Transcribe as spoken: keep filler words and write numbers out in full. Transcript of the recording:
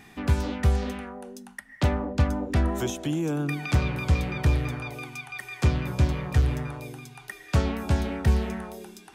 Wir spielen